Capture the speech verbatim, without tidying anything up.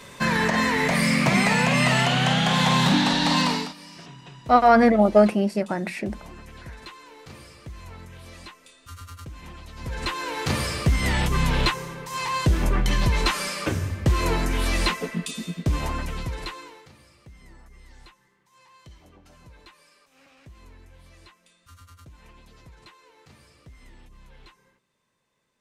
哦，那种我都挺喜欢吃的。